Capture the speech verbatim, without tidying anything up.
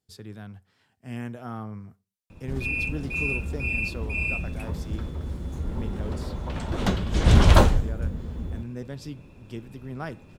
city then, and um, it was it's a really cool little thing. And so we got back to I F C, we made notes, and then they eventually gave it the green light.